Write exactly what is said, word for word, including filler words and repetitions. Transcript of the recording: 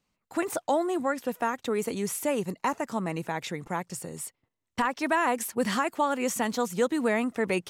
Quince only works with factories that use safe and ethical manufacturing practices. Pack your bags with high-quality essentials you'll be wearing for vacation